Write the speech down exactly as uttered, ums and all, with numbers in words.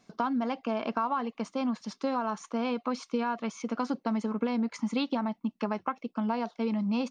andmeleke ega avalikest teenustest tööalaste e-posti aadresside kasutamise probleem üksnes riigiametnikke, vaid praktika on laialt levinud nii